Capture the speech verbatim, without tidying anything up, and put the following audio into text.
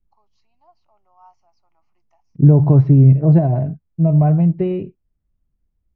¿Cocinas o lo asas o lo fritas? Lo cocino, o sea, normalmente